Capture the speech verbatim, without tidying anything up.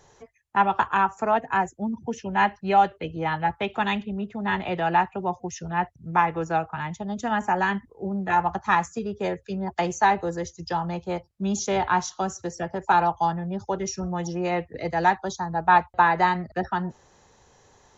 در واقع افراد از اون خشونت یاد بگیرن و فکر کنن که میتونن عدالت رو با خشونت برگزار کنن. چنانچه مثلا اون در واقع تأثیری که فیلم قیصر گذاشت تو جامعه که میشه اشخاص به صورت فراقانونی خودشون مجری عدالت باشن و بعد بعداً بخوان